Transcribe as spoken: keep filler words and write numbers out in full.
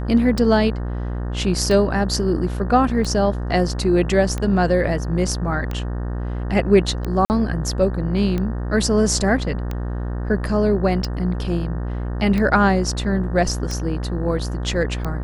In her delight, she so absolutely forgot herself as to address the mother as Miss March, at which long unspoken name Ursula started. Her color went and came, and her eyes turned restlessly towards the church hearth.